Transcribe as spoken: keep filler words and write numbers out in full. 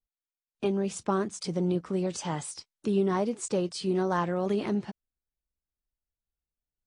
In response to the nuclear test, the United States unilaterally imposed